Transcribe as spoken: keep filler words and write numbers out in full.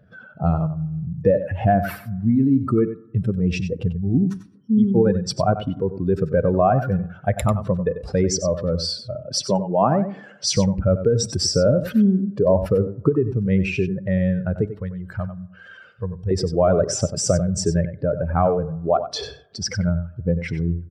um, that have really good information that can move people mm. and inspire people to live a better life. And I come from that place of a, a strong why, strong purpose to serve, mm. to offer good information. And I think when you come from a place of why, like Simon Sinek, the, the how and what just kind of eventually